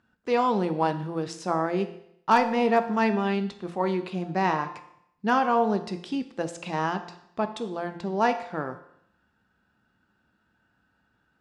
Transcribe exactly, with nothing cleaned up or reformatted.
The only one who is sorry. I made up my mind before you came back, not only to keep this cat, but to learn to like her.